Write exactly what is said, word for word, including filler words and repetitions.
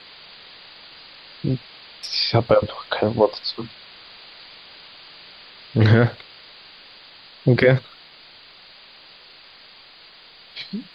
Ich habe einfach kein Wort dazu. Ja, okay.